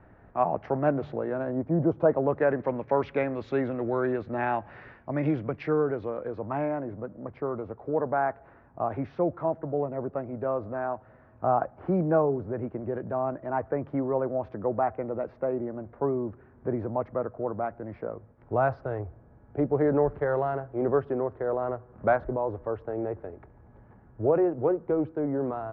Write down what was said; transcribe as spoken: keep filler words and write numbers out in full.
Oh, tremendously. And if you just take a look at him from the first game of the season to where he is now, I mean, he's matured as a, as a man. He's matured as a quarterback. Uh, he's so comfortable in everything he does now. Uh, he knows that he can get it done, and I think he really wants to go back into that stadium and prove that he's a much better quarterback than he showed. Last thing, people here in North Carolina, University of North Carolina, basketball is the first thing they think. What is, what goes through your mind